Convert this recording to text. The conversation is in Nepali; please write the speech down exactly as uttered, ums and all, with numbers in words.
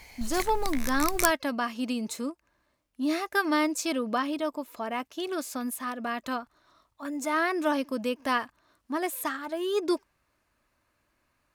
जब म गाउँबाट बाहिरिन्छु, यहाँका मान्छेहरू बाहिरको फराकिलो संसारबाट अनजान रहेको देख्दा मलाई साह्रै दुःख लाग्छ।